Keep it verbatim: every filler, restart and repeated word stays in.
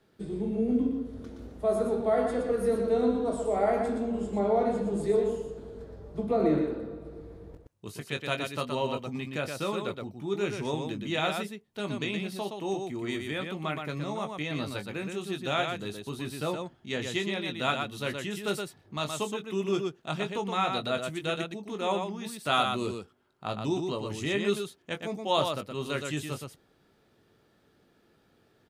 no mundo, fazendo parte e apresentando a sua arte em um dos maiores museus do planeta. O secretário estadual da Comunicação e da Cultura, João de Biasi, também ressaltou que o evento marca não apenas a grandiosidade da exposição e a genialidade dos artistas, mas, sobretudo, a retomada da atividade cultural no Estado. A dupla Os Gêmeos é composta pelos artistas